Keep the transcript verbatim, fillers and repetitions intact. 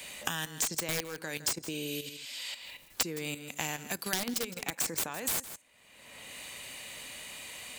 And today we're going to be doing um, a grounding exercise.